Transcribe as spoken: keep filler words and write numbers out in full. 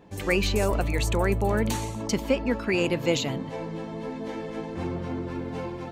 ratio of your storyboard to fit your creative vision.